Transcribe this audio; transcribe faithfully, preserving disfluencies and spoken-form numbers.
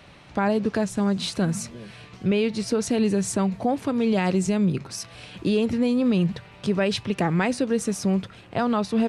para a educação à distância, meio de socialização com familiares e amigos. E entretenimento, que vai explicar mais sobre esse assunto, é o nosso